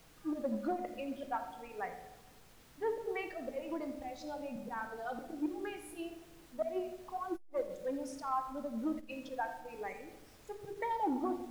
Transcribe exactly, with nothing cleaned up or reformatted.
with a good introductory line. This will make a very good impression on the examiner because you may seem very confident when you start with a good introductory line. So prepare a good